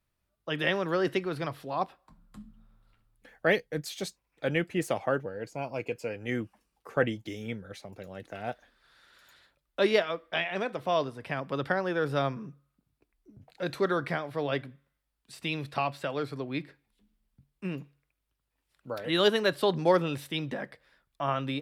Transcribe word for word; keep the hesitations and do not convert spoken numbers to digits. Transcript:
Like, did anyone really think it was going to flop? Right? It's just a new piece of hardware. It's not like it's a new cruddy game or something like that. Oh, uh, yeah. I, I meant to follow this account, but apparently there's um a Twitter account for, like, Steam's top sellers for the week. Mm. Right. The only thing that sold more than the Steam Deck on the